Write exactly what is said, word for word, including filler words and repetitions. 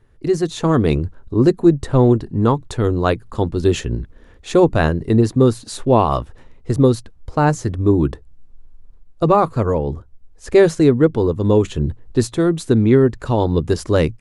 It is a charming, liquid-toned, nocturne-like composition, Chopin in his most suave, his most placid mood. A barcarolle, scarcely a ripple of emotion, disturbs the mirrored calm of this lake.